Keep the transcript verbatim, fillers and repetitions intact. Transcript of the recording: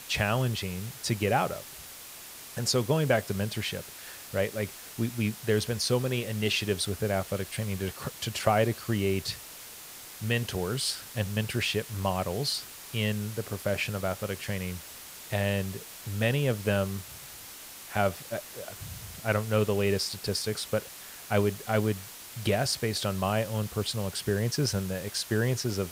challenging to get out of. And so going back to mentorship, right? Like we, we there's been so many initiatives within athletic training to, to try to create mentors and mentorship models in the profession of athletic training. And many of them have, I don't know the latest statistics, but I would, I would guess based on my own personal experiences and the experiences of